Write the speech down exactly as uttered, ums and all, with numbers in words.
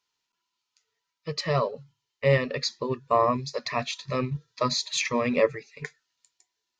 Patel, and explode bombs attached to them, thus destroying everything.